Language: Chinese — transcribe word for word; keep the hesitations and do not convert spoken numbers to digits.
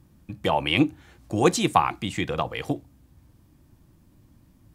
表明国际法必须得到维护。